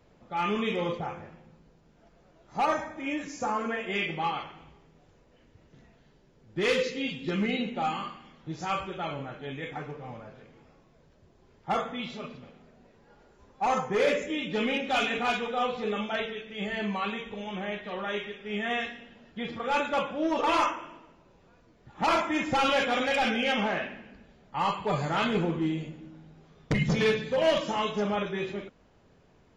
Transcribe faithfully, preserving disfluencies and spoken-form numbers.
कानूनी व्यवस्था है। हर तीन साल में एक बार देश की जमीन का हिसाब किताब होना चाहिए, लेखा जोखा होना चाहिए हर तीस वर्ष में। और देश की जमीन का लेखा जोखा, उसकी लंबाई कितनी है, मालिक कौन है, चौड़ाई कितनी है, किस प्रकार का पूरा हर तीस साल में करने का नियम है। आपको हैरानी होगी, पिछले सौ साल से हमारे देश में